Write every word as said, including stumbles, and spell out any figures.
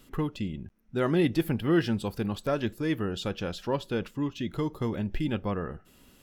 protein. There are many different versions of the nostalgic flavors such as frosted, fruity, cocoa and peanut butter.